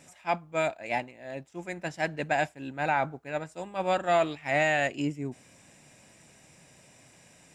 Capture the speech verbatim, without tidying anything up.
تسحب يعني، آه، تشوف انت شد بقى في الملعب وكده، بس هم بره الحياة ايزي.